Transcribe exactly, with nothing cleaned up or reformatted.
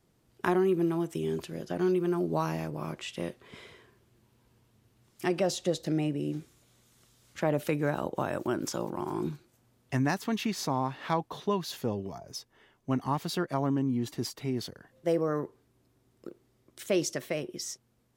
I don't even know what the answer is. I don't even know why I watched it. I guess just to maybe try to figure out why it went so wrong. And that's when she saw how close Phil was when Officer Ellerman used his taser. They were face to face.